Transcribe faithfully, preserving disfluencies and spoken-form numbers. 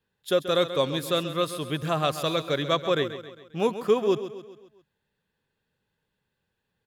ଉଚ୍ଚତର କମିଶନର ସୁବିଧା ହାସଲ କରିବା ପରେ ମୁଁ ଖୁବ୍ ଉତ୍